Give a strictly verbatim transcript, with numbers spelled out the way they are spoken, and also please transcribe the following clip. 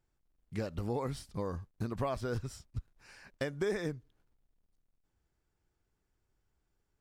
got divorced or in the process. And then